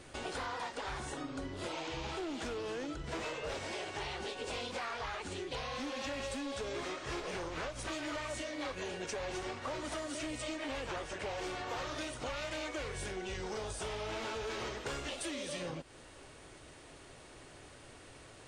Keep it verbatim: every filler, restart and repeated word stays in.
It's all a blossom, yeah. Okay. With a little plan, we can change our lives today. You can change today. No help, spend your life getting up in the trash. Homeless on the streets, giving head jobs for cash. Follow this plan and very soon you will say it's easy.